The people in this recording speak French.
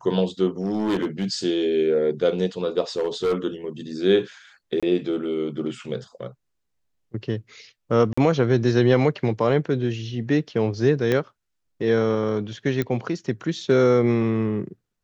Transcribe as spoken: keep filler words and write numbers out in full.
commences debout et le but, c'est euh, d'amener ton adversaire au sol, de l'immobiliser et de le, de le soumettre. Ouais. Ok. Euh, bah, moi, j'avais des amis à moi qui m'ont parlé un peu de J J B, qui en faisaient d'ailleurs. Et euh, de ce que j'ai compris, c'était plus, euh,